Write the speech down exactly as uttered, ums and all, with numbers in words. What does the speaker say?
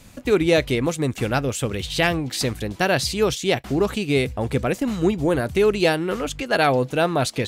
La teoría que hemos mencionado sobre Shanks enfrentar a sí o sí a Kurohige, aunque parece muy buena teoría, no nos quedará otra más que